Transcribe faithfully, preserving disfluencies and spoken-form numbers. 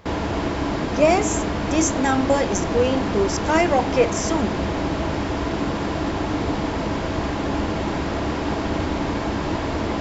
Guess this number is going to skyrocket soon.